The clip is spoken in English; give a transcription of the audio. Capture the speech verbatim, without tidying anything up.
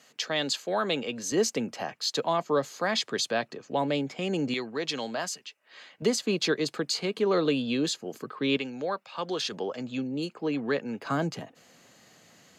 transforming existing text to offer a fresh perspective while maintaining the original message. This feature is particularly useful for creating more publishable and uniquely written content.